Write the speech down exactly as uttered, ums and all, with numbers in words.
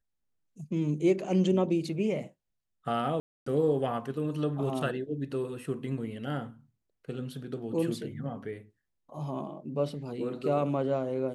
हम्म, एक अंजुना बीच भी है। हाँ, तो वहां पे तो मतलब बहुत सारी हाँ। वो भी तो शूटिंग हुई है ना, फिल्म से भी तो बहुत कौन शूट सी? हुई है वहां पे। हाँ बस भाई और तो क्या मजा आएगा